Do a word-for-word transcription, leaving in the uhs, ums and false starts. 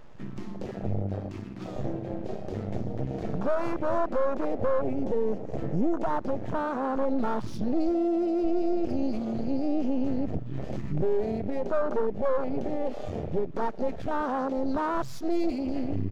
Baby, baby, baby, you got me crying in my sleep. Baby, baby, baby, you got me crying in my sleep.